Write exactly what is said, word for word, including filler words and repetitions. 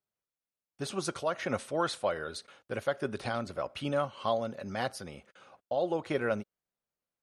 This was a collection of forest fires that affected the towns of Alpena, Holland, and Mazzini, all located on the